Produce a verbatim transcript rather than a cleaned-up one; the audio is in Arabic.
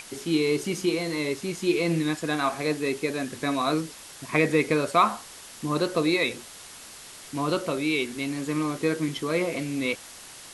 سي سي سي ان سي سي ان مثلا، او حاجات زي كده، انت فاهم قصدي؟ حاجات زي كده صح؟ ما هو ده الطبيعي، ما هو ده الطبيعي، لان زي ما قلت لك من شويه ان